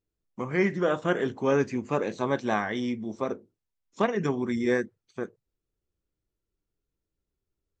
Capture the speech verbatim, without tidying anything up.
ما هي دي بقى فرق الكواليتي وفرق خامة لعيب وفرق فرق دوريات.